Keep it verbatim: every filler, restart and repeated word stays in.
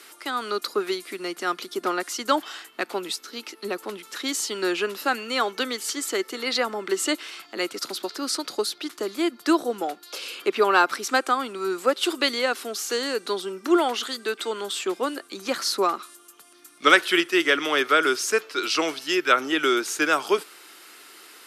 Aucun autre véhicule n'a été impliqué dans l'accident. La conductrice, la conductrice, une jeune femme née en deux mille six, a été légèrement blessée. Elle a été transportée au centre hospitalier de Romans. Et puis on l'a appris ce matin, une voiture bélier a foncé dans une boulangerie de Tournon-sur-Rhône hier soir. Dans l'actualité également, Eva, le sept janvier dernier, le Sénat refuse